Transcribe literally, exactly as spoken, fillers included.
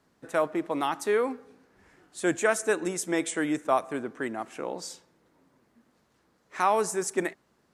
tell people not to. So just at least make sure you thought through the prenuptials. How is this going to